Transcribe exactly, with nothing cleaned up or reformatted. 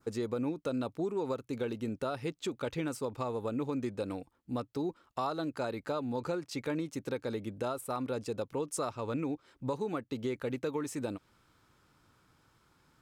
ಔರಂಗಜೇಬನು ತನ್ನ ಪೂರ್ವವರ್ತಿಗಳಿಗಿಂತ ಹೆಚ್ಚು ಕಠಿಣ ಸ್ವಭಾವವನ್ನು ಹೊಂದಿದ್ದನು ಮತ್ತು ಆಲಂಕಾರಿಕ ಮೊಘಲ್ ಚಿಕಣಿ ಚಿತ್ರಕಲೆಗಿದ್ದ ಸಾಮ್ರಾಜ್ಯದ ಪ್ರೋತ್ಸಾಹವನ್ನು ಬಹುಮಟ್ಟಿಗೆ ಕಡಿತಗೊಳಿಸಿದನು.